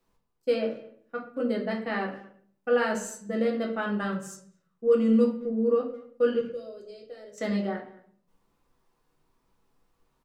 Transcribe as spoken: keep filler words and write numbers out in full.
te hakkunde Dakar place de l'indépendance woni nokku wuro hollitowo jeytare Sénégal